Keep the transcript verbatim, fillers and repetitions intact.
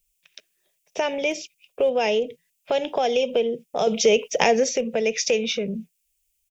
Some lists provide funcallable objects as a simple extension.